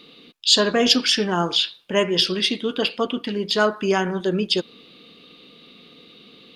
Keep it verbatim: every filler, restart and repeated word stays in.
Serveis opcionals: prèvia sol·licitud es pot utilitzar el piano de mitja